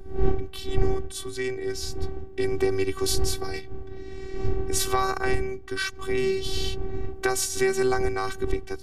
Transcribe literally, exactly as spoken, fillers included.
im Kino zu sehen ist, in Der Medikus zwei. Es war ein Gespräch, das sehr, sehr lange nachgewirkt hat.